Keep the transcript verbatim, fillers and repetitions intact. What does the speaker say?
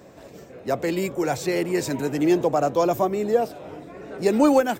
Ya películas, series, entretenimiento para todas las familias y en muy buenas